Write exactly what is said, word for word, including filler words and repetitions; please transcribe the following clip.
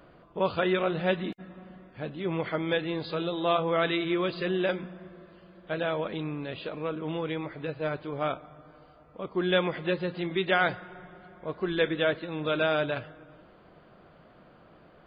وخير الهدي هدي محمد صلى الله عليه وسلم، ألا وإن شر الأمور محدثاتها، وكل محدثة بدعة، وكل بدعة ضلالة.